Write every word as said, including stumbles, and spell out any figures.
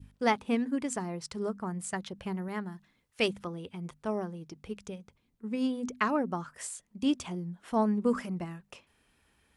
Let him who desires to look on such a panorama, faithfully and thoroughly depicted, read Auerbach's Die Thelm von Buchenberg.